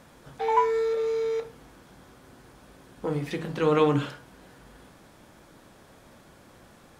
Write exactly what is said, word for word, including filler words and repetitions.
Oh, mi frică într-o rămână.